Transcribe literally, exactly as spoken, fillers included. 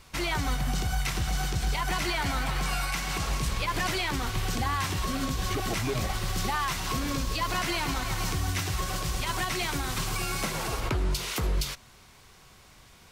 Проблема. Я проблема. Я проблема. Да. Я проблема. Да. Я проблема. Я проблема.